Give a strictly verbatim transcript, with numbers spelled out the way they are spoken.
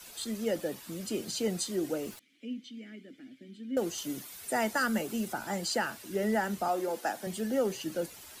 事业的体检限制为 A G I 的百分之六十，在大美丽法案下仍然保有百分之六十的